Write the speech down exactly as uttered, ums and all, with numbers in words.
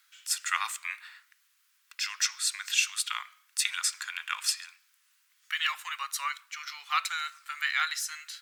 zu draften, Juju Smith-Schuster ziehen lassen können in der Offseason. Bin ich auch von überzeugt. Juju hatte, wenn wir ehrlich sind,